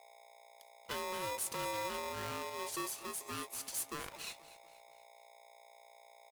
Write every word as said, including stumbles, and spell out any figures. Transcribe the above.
And now standing meanwhile uses his legs to splash.